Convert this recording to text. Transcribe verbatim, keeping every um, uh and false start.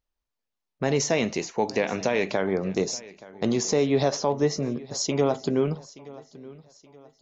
Many scientists work their entire career on this, and you say you have solved this in a single afternoon?